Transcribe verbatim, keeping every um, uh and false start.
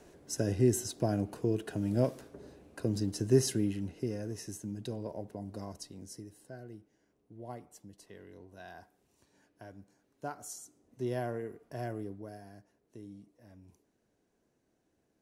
So here's the spinal cord coming up, comes into this region here. This is the medulla oblongata. You can see the fairly white material there. Um, that's the area, area where the um,